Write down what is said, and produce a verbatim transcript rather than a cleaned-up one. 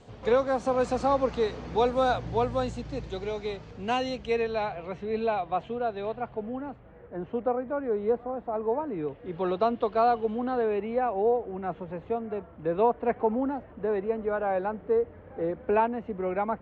Creo que va a ser rechazado porque, vuelvo a, vuelvo a insistir, yo creo que nadie quiere la, recibir la basura de otras comunas en su territorio y eso es algo válido. Y por lo tanto cada comuna debería, o una asociación de, de dos, tres comunas, deberían llevar adelante eh, planes y programas